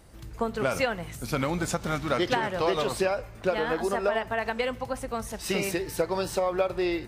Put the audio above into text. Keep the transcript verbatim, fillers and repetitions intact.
construcciones. Claro. Eso no es un desastre natural. De hecho, claro. de hecho se ha, claro, en algunos o sea, lados, para, para cambiar un poco ese concepto. Sí, se, se ha comenzado a hablar de,